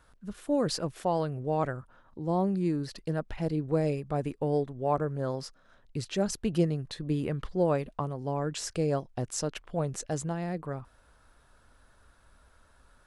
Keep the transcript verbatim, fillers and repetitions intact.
The force of falling water, long used in a petty way by the old water mills, is just beginning to be employed on a large scale at such points as Niagara.